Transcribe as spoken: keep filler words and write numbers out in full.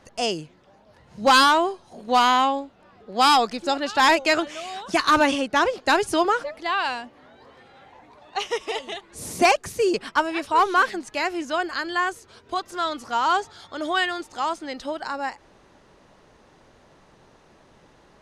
ey. Wow, wow, wow. Gibt es auch eine Steigerung? Ja, aber hey, darf ich, darf ich so machen? Ja, klar. Sexy, aber wir Frauen machen es, gell? Für so einen Anlass putzen wir uns raus und holen uns draußen den Tod, aber